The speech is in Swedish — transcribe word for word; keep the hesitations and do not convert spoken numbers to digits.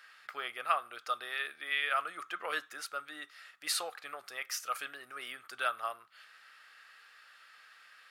på egen hand, utan det, det, han har gjort det bra hittills, men vi, vi saknar någonting extra. Firmino är ju inte den han